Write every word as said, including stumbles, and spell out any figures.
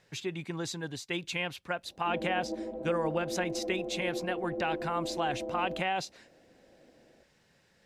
You can listen to the State Champs Preps podcast. Go to our website, state champs network dot com slash podcast.